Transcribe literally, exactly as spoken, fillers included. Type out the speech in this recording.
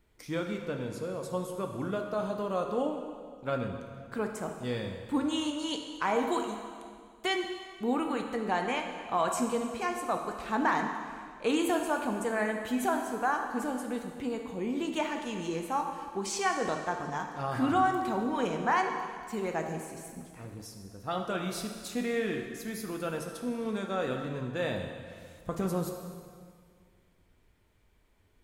규약이 있다면서요? 선수가 몰랐다 하더라도 라는. 그렇죠. 예. 본인이 알고 있든 모르고 있든 간에 어, 징계는 피할 수가 없고, 다만 A 선수와 경쟁을 하는 B 선수가 그 선수를 도핑에 걸리게 하기 위해서 뭐 시약을 넣었다거나 아하. 그런 경우에만 제외가 될 수 있습니다. 알겠습니다. 다음 달 이십칠 일 스위스 로잔에서 청문회가 열리는데 박태원 선수